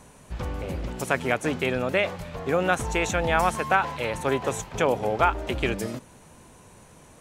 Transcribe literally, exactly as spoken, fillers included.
えー、穂先がついているので、いろんなシチュエーションに合わせた、えー、ソリッド重宝ができる